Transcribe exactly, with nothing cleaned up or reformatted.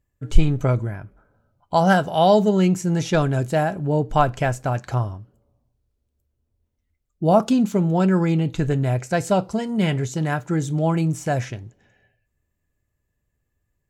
thirteen program. I'll have all the links in the show notes at whoa podcast dot com. Walking from one arena to the next, I saw Clinton Anderson after his morning session.